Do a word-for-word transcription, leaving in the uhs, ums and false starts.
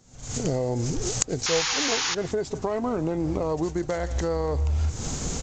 Um, and so anyway, we're going to finish the primer, and then uh, we'll be back uh,